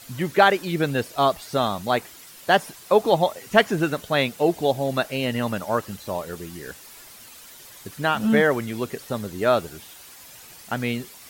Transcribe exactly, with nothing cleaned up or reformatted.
you've got to even this up some. Like, that's Oklahoma. Texas isn't playing Oklahoma, A and M, and Arkansas every year. It's not mm-hmm. fair when you look at some of the others. I mean,